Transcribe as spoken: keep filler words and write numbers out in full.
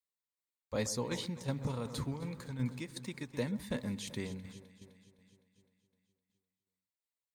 Bei solchen Temperaturen können giftige Dämpfe entstehen.